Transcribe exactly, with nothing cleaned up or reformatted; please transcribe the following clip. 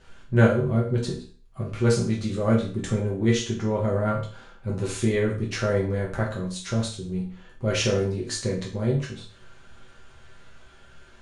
No, I admitted, unpleasantly divided between a wish to draw her out and the fear of betraying Mayor Packard's trust in me by showing the extent of my interest.